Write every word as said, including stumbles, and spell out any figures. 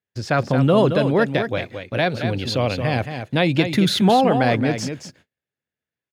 The South Pole, no, it doesn't work that way. What happens when you saw it in half? Now you get two smaller magnets